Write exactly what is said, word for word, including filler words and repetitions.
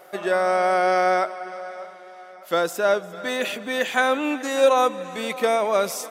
فسبح بحمد ربك واستغفره